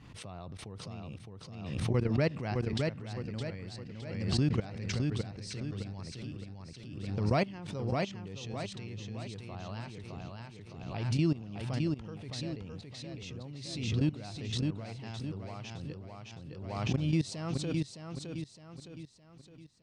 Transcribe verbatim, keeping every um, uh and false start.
file before cleaning. Before cleaning. For the red graphics, the red graphics, the red graphics, the blue graphics, blue graphics, the symbol you want to keep. The right half of the right condition, right condition, media file after file after file. Ideally, when you find the perfect settings, you should only see blue graphics, blue right half of the wash window. When you use sound, when you use sound, when you use sound, when you use sound, when you use sound.